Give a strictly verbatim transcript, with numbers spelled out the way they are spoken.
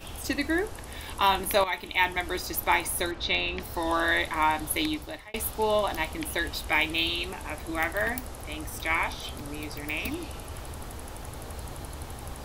to the group. Um, so I can add members just by searching for, um, say, Euclid High School, and I can search by name of whoever. Thanks, Josh. Let me use your name.